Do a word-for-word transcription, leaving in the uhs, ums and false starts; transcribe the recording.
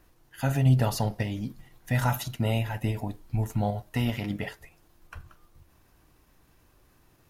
Revenu dans son pays, Vera Figner adhère au mouvement Terre et Liberté.